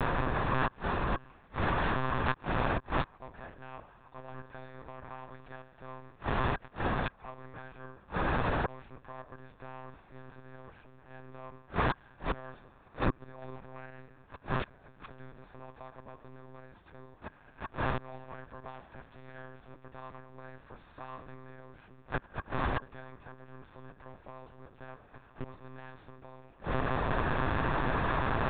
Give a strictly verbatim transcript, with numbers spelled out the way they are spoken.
Okay, now I want to tell you about how we get um, how we measure ocean properties down into the ocean, and um, there's the old way to do this, and I'll talk about the new ways too. The old way for about fifty years, the predominant way for sounding the ocean, for getting temperature and fluid profiles with depth, was the Nansen boat.